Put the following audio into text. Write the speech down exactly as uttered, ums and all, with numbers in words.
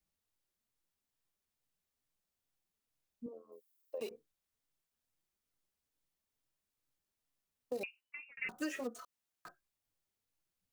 嗯，对。对，字数